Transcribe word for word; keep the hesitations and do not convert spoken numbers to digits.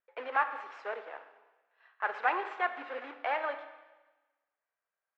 En die maakte zich zorgen. Haar zwangerschap die verliep eigenlijk